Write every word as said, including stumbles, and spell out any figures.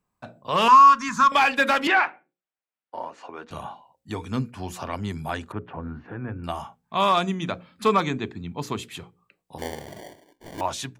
어디서 말대답이야? 아, 사회자, 여기는 두 사람이 마이크 전세 냈나? 아, 아닙니다. 전학연 대표님, 어서 오십시오. 어, 사십